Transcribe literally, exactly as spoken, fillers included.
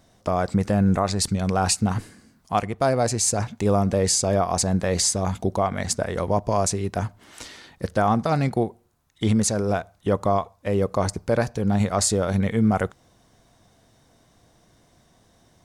että miten rasismi on läsnä arkipäiväisissä tilanteissa ja asenteissa. Kukaan meistä ei ole vapaa siitä. Että antaa niin kuin ihmiselle, joka ei ole kauheasti perehtynyt näihin asioihin, niin ymmärry